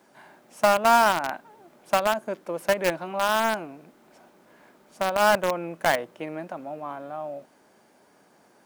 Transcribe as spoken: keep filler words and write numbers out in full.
ซาร่าซาร่าคือตัวไส้เดือนข้างล่างซาร่าโดนไก่กินตั้งแต่เมื่อวานแล้ว